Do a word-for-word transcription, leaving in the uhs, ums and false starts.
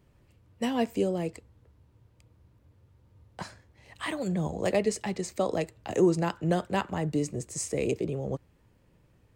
now I feel like, I don't know. Like, I just, I just felt like it was not, not, not my business to say if anyone was.